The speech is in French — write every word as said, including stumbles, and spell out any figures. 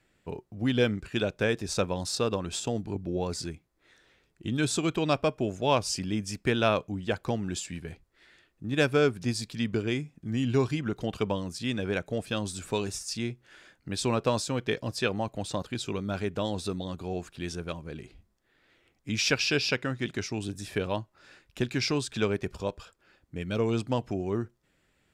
Oh, Willem prit la tête et s'avança dans le sombre boisé. Il ne se retourna pas pour voir si Lady Pella ou Yacombe le suivaient. Ni la veuve déséquilibrée, ni l'horrible contrebandier n'avaient la confiance du forestier, mais son attention était entièrement concentrée sur le marais dense de mangroves qui les avait envahis. Ils cherchaient chacun quelque chose de différent, quelque chose qui leur était propre, mais malheureusement pour eux,